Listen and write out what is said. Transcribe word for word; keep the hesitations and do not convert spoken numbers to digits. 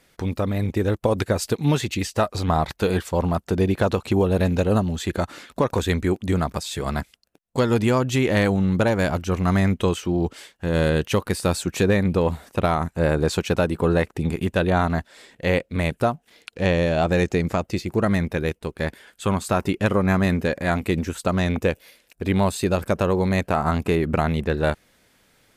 appuntamenti del podcast Musicista Smart, il format dedicato a chi vuole rendere la musica qualcosa in più di una passione. Quello di oggi è un breve aggiornamento su eh, ciò che sta succedendo tra eh, le società di collecting italiane e Meta. Eh, avrete infatti sicuramente letto che sono stati erroneamente e anche ingiustamente rimossi dal catalogo Meta anche i brani del